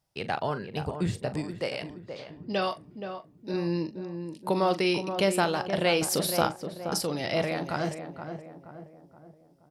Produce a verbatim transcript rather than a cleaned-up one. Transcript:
on niin kuin ystävyyteen? No, no mm, mm, kun me oltiin kesällä reissussa sun ja Erian kanssa,